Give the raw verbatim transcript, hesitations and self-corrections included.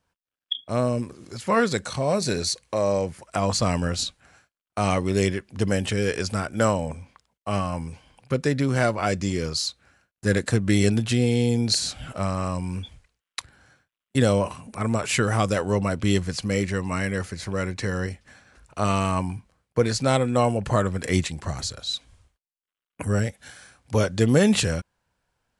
Um, as far as the causes of Alzheimer's uh, related dementia is not known, um, but they do have ideas that it could be in the genes. Um, you know, I'm not sure how that role might be, if it's major or minor, if it's hereditary, um, but it's not a normal part of an aging process, right? But dementia